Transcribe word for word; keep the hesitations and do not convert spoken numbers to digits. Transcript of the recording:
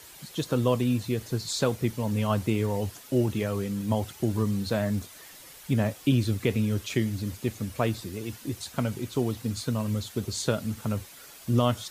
it's just a lot easier to sell people on the idea of audio in multiple rooms and, you know, ease of getting your tunes into different places. It, it's kind of, it's always been synonymous with a certain kind of lifestyle